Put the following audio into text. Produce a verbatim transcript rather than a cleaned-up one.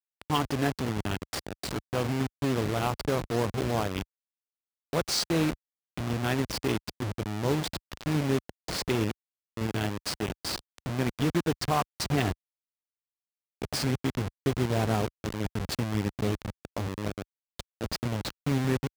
continental United States, which doesn't include Alaska or Hawaii, what state in the United States is the most humid state in the United States? I'm going to give you the top ten. Let's see if we can figure that out as we continue to go through our level. What's the most humid